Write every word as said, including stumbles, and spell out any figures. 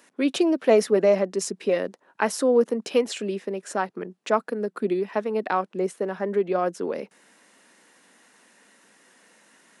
Reaching the place where they had disappeared, I saw with intense relief and excitement Jock and the kudu having it out less than a hundred yards away.